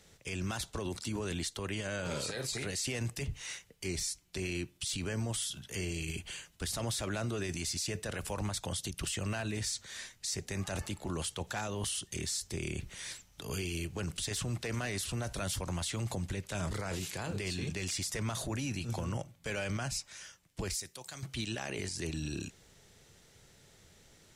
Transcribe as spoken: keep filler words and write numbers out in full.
el más productivo de la historia ser, sí. reciente. Este, si vemos, eh, pues estamos hablando de diecisiete reformas constitucionales, setenta artículos tocados, este, eh, bueno, pues es un tema, es una transformación completa radical del, ¿sí? del sistema jurídico, uh-huh. ¿no? Pero además, pues se tocan pilares del